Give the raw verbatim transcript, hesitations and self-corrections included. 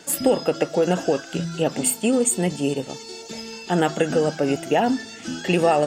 восторг от такой находки и опустилась на дерево. Она прыгала по ветвям, клевала